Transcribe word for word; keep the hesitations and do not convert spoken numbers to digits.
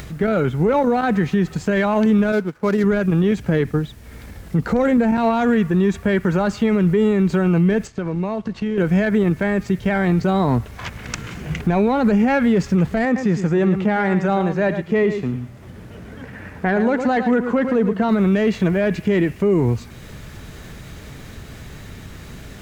goes. Will Rogers used to say all he knowed was what he read in the newspapers. According to how I read the newspapers, us human beings are in the midst of a multitude of heavy and fancy carryings-on. Now, one of the heaviest and the fanciest of them carryings-on is education. And it looks like we're quickly becoming a nation of educated fools.